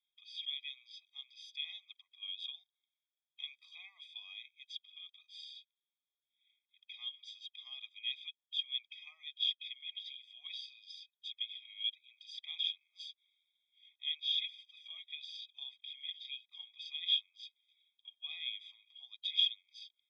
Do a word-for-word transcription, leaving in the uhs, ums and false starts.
Australians understand the proposal and clarify its purpose. It comes as part of an effort to encourage community voices to be heard in discussions and shift the focus of community conversations away from politicians